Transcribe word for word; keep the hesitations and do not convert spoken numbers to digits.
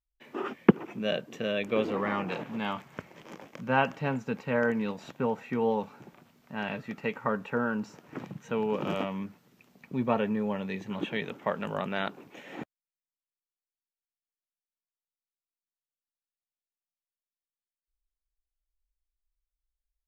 that uh, goes around it. Now, that tends to tear and you'll spill fuel uh, as you take hard turns. So um, we bought a new one of these, and I'll show you the part number on that.